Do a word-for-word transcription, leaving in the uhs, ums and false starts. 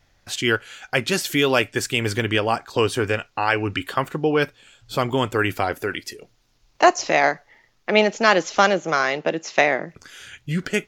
last year. I just feel like this game is going to be a lot closer than I would be comfortable with. So I'm going thirty-five thirty-two. That's fair. I mean, it's not as fun as mine, but it's fair. You picked